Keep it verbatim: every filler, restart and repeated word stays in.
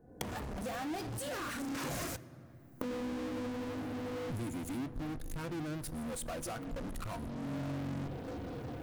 Jamettia! w w w punkt ferdinand Bindestrich balzac punkt com